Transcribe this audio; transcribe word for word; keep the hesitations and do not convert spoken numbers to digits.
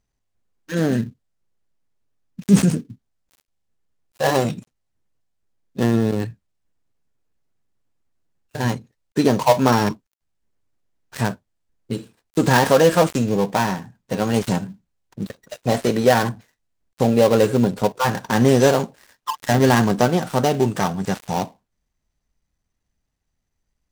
อืมใช่เออใช่คืออย่างคล็อปมาครับสุดท้ายเขาได้เข้าชิงยูโรป้าแต่ก็ไม่ได้แชมป์แพ้เซบีย่านะทรงเดียวกันเลยคือเหมือนเขาปั้นอะอันนี้ก็ต้องใช้เวลาเหมือนตอนเนี้ยเขาได้บุญเก่ามาจากคล็อป